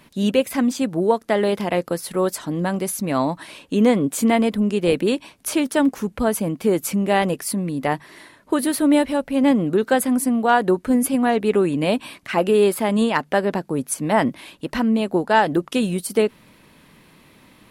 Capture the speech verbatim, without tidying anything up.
이백삼십오억 달러에 달할 것으로 전망됐으며 이는 지난해 동기 대비 칠 점 구 퍼센트 증가한 액수입니다. 호주 소매업협회는 물가 상승과 높은 생활비로 인해 가계 예산이 압박을 받고 있지만 이 판매고가 높게 유지될